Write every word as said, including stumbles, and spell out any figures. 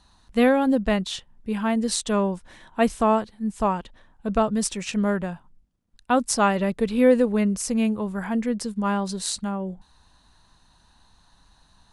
There on the bench behind the stove I thought and thought about Mister Shimerda. Outside I could hear the wind singing over hundreds of miles of snow.